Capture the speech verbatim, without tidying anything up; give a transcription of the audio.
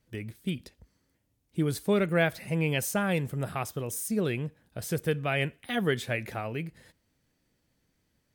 big feet. He was photographed hanging a sign from the hospital ceiling, assisted by an average-height colleague.